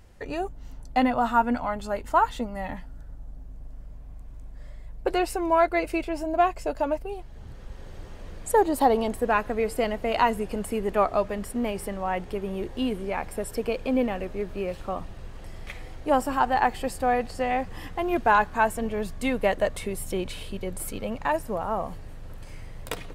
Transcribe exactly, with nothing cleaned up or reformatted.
you, and it will have an orange light flashing there. But there's some more great features in the back, so come with me. So just heading into the back of your Santa Fe, as you can see, the door opens nice and wide, giving you easy access to get in and out of your vehicle. You also have that extra storage there, and your back passengers do get that two-stage heated seating as well.